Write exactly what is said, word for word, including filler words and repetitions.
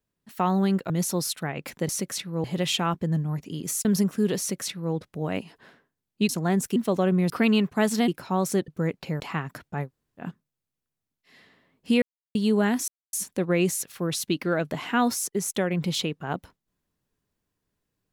Following a missile strike, the six-year-old hit a shop in the northeast. Victims include a six-year-old boy. Zelensky, Volodymyr's Ukrainian president, he calls it a Brit terror attack by Russia. Here in the U S, the race for Speaker of the House is starting to shape up.